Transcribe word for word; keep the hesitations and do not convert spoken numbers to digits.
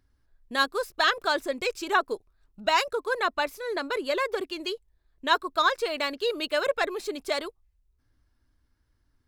నాకు స్పామ్ కాల్సంటే చిరాకు. బ్యాంకుకు నా పర్సనల్ నంబర్ ఎలా దొరికింది? నాకు కాల్ చేయడానికి మీకెవరు పర్మిషన్ ఇచ్చారు?